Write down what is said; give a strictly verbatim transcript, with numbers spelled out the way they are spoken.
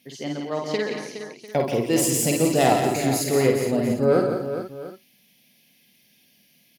in the World Series. Okay, this is Singled Out, the true story of Glenn Burke.